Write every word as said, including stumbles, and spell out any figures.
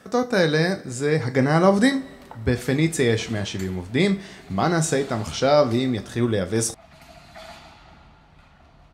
ההפחתות האלה זה הגנה על העובדים. בפניציה יש מאה שבעים עובדים, מה נעשה איתם עכשיו אם יתחילו לייבא